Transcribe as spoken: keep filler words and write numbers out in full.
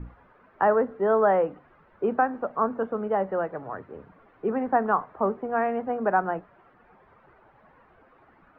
I would feel like, if I'm on social media, I feel like I'm working. Even if I'm not posting or anything, but I'm like,